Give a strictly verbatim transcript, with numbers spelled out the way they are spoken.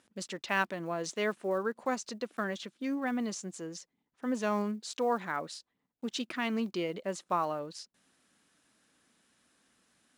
Mister Tappan was, therefore, requested to furnish a few reminiscences from his own storehouse, which he kindly did as follows.